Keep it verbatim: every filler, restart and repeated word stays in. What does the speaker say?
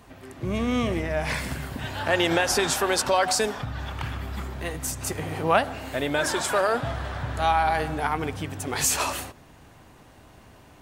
Mm, yeah. Any message for Miss Clarkson? It's t what? Any message for her? Uh, no, I'm gonna keep it to myself.